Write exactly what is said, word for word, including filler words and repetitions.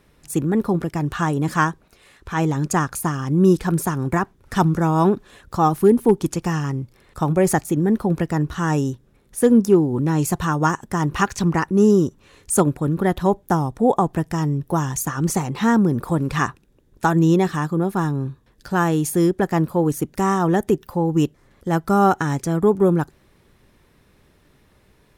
สินมั่นคงประกันภัยนะคะภายหลังจากศาลมีคำสั่งรับคำร้องขอฟื้นฟูกิจการของบริษัทสินมั่นคงประกันภัยซึ่งอยู่ในสภาวะการพักชำระหนี้ส่งผลกระทบต่อผู้เอาประกันกว่า สามแสนห้าหมื่น คนค่ะตอนนี้นะคะคุณผู้ฟังใครซื้อประกันโควิด สิบเก้า แล้วติดโควิดแล้วก็อาจจะรวบรวมหลัก